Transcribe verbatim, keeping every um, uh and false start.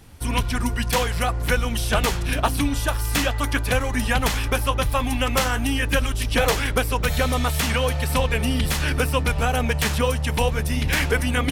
اونا که رو بیتای رپ ولو میشنو، از اون شخصیت ها که تروریانو، بزا بفهمون معنی دل و جیگرو، بزا بگم مسیرهایی که ساده نیست، بزا ببرم به جایی که وابدی ببینم